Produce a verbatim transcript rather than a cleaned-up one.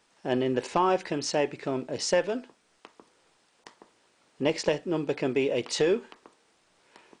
and then the five can say become a seven. The next number can be a two,